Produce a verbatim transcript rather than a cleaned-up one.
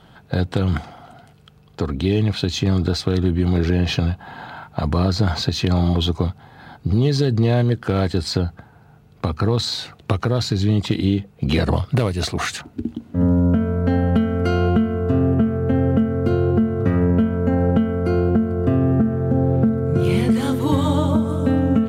Это Тургенев сочинил для своей любимой женщины, Абаза сочинил музыку. Дни за днями катятся. Покрас, Покрас, извините, и Герман. Давайте слушать.